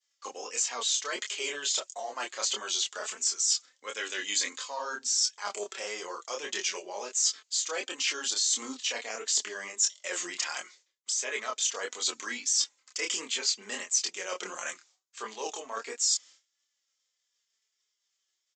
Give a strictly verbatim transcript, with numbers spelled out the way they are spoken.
Remarkable is how Stripe caters to all my customers' preferences. Whether they're using cards, Apple Pay, or other digital wallets, Stripe ensures a smooth checkout experience every time. Setting up Stripe was a breeze, taking just minutes to get up and running. From local markets